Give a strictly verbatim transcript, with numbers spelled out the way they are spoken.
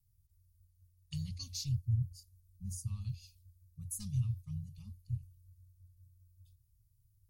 A little treatment, massage, with some help from the doctor.